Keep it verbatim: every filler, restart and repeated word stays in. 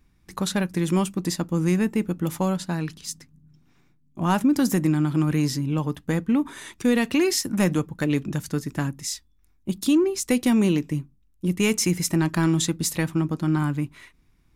Χαρακτηρισμός που της αποδίδεται η πεπλοφόρος άλκιστη. Ο Άδμητος δεν την αναγνωρίζει λόγω του πέπλου και ο Ηρακλής δεν του αποκαλύπτει την ταυτότητά της. Εκείνη στέκει αμίλητη, γιατί έτσι ήθιστε να κάνουν όσοι επιστρέφουν από τον Άδη.